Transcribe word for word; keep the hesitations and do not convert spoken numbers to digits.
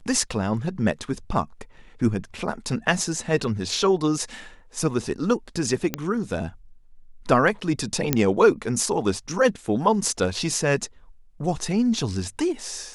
This clown had met with Puck, who had clapped an ass's head on his shoulders so that it looked as if it grew there. Directly Titania woke and saw this dreadful monster, she said, "What angel is this?"